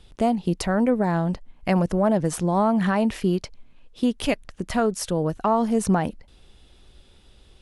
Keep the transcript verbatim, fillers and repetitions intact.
Then he turned around, and with one of his long hind feet, he kicked the toadstool with all his might.